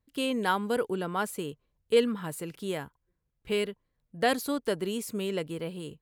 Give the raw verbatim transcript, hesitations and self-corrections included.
کے نامور علماء سے علم حاصل کیا پھر درس و تدریس میں لگے رہے ۔